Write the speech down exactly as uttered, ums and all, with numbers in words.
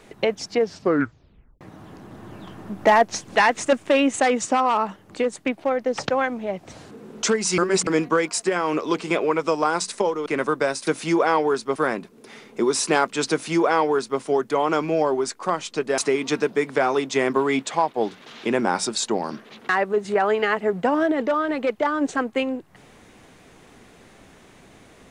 It's just... That's, that's the face I saw just before the storm hit. Tracy Merman breaks down looking at one of the last photos of her best a few hours before friend. It was snapped just a few hours before Donna Moore was crushed to death. Stage at the Big Valley Jamboree toppled in a massive storm. I was yelling at her, Donna, Donna, get down something.